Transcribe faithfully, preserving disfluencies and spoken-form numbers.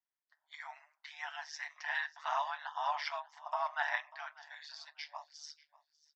Jungtiere sind hellbraun, Haarschopf, Arme, Hände und Füße sind schwarz.